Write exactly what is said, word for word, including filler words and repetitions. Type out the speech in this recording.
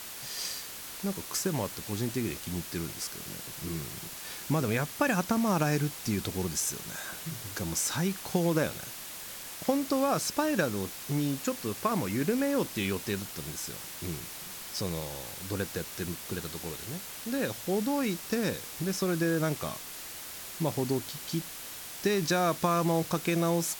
なんか癖もあって個人的には気に入ってるんですけどね、うん、まあでもやっぱり頭洗えるっていうところですよね、がもう最高だよね。本当はスパイラルにちょっとパーマを緩めようっていう予定だったんですよ、うん、そのドレッドやってくれたところでね。でほどいて、でそれでなんかまあほどき切って、じゃあパーマをかけ直す